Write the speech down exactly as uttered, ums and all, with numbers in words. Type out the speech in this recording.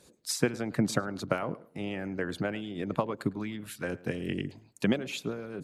citizen concerns about, and there's many in the public who believe that they diminish the